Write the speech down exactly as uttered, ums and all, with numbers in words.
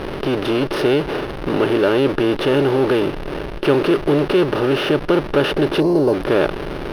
की जीत से महिलाएं बेचैन हो गईं, क्योंकि उनके भविष्य पर प्रश्न चिन्ह लग गया।